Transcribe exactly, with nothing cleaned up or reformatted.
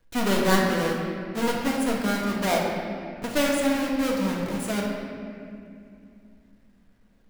Two days afterward, when the prince had gone to bed, the fair son appeared to him and said,